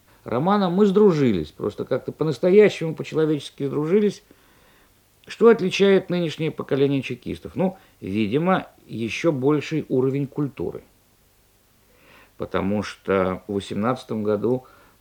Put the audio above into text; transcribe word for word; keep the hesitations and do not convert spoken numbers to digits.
Романом мы сдружились, просто как-то по-настоящему, по-человечески сдружились. Что отличает нынешнее поколение чекистов? Ну, видимо, еще больший уровень культуры. Потому что в восемнадцатом году